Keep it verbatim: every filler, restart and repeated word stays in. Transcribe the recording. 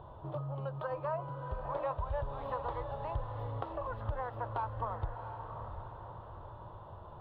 গুরুত্বপূর্ণ জায়গায় ঘুরে ঘুরে দুইটা জায়গায় যদি করে একটা কাজ করা